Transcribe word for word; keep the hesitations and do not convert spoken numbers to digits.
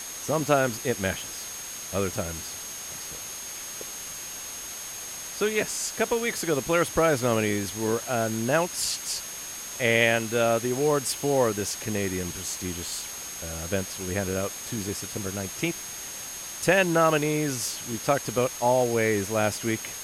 Sometimes it meshes. Other times. So yes, a couple of weeks ago, the Polaris Prize nominees were announced, and uh, the awards for this Canadian prestigious uh, event will be handed out Tuesday, September nineteenth. Ten nominees we talked about always last week.